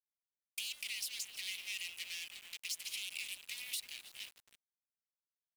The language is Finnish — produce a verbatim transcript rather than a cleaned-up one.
Ingrid suosittelee hyödyntämään Westfin yrittäjyyskäyttöä.